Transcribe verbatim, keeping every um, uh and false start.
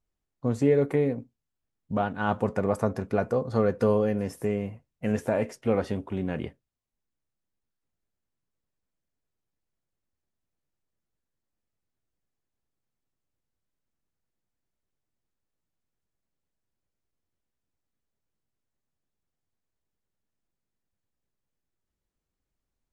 Considero que van a aportar bastante el plato, sobre todo en este, en esta exploración culinaria.